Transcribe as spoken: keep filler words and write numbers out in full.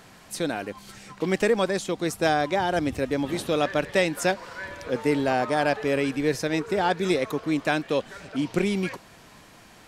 nazionale. Commenteremo adesso questa gara mentre abbiamo visto la partenza della gara per i diversamente abili. Ecco qui intanto i primi